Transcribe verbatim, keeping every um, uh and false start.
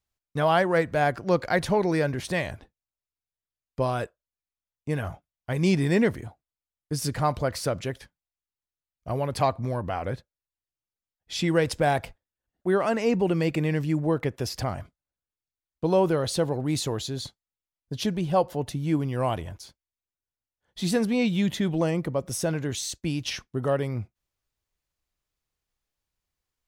Now I write back, look, I totally understand, but, you know, I need an interview. This is a complex subject. I want to talk more about it. She writes back, we are unable to make an interview work at this time. Below there are several resources that should be helpful to you and your audience. She sends me a YouTube link about the senator's speech regarding